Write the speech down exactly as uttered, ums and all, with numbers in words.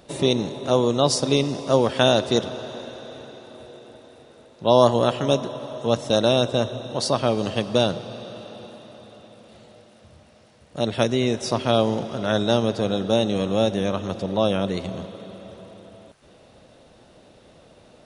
أو نصل أو حافر. رواه أحمد والثلاثة وصححه ابن حبان. الحديث صححه العلامة الألباني والوادعي رحمة الله عليهما.